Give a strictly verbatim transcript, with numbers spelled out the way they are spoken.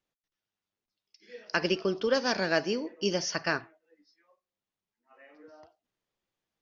Agricultura de regadiu i de secà.